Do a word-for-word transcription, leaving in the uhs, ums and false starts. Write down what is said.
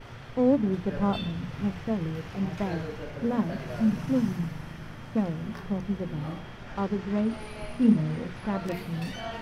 All these departments have solid and felt, light and clean. So, talking about are the great female establishments.